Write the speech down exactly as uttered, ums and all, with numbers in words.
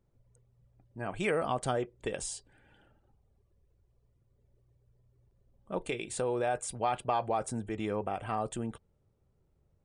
Now here, I'll type this. Okay, so that's watch Bob Watson's video about how to include